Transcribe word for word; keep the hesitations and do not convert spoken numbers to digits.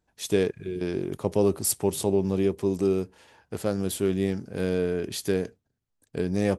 İşte e, kapalı spor salonları yapıldı. Efendime söyleyeyim, e, işte e, ne